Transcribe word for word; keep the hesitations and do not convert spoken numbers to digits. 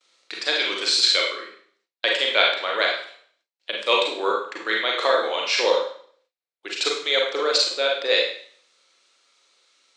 Contented with this discovery, I came back to my raft, and fell to work to bring my cargo on shore, which took me up the rest of that day.